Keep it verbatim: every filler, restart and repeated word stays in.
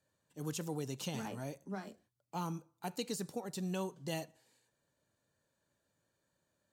in whichever way they can, right? Right. right. Um, I think it's important to note that